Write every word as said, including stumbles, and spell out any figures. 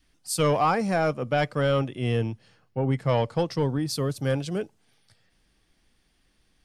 So I have a background in what we call cultural resource management.